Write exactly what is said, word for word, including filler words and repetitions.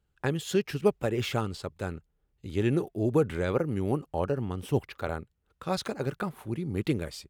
امہ سۭتۍ چھس بہٕ پریشان سپدان ییٚلہ نہٕ اوبر ڈرایور میون آرڈر منسوخ چھ کران، خاص کر اگر کانٛہہ فوری میٹنگ آسہ۔